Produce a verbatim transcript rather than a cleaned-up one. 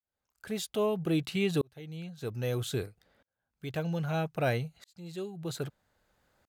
ख्रीष्ट ब्रैथि जौथाइनि जोबनायावसो बिथांमोनहा प्राय स्निजौ बोसोर